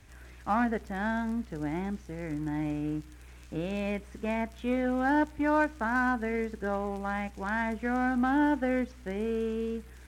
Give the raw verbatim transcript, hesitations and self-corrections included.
or the tongue to answer nay. It's get you up your father's goal, likewise your mother's fee.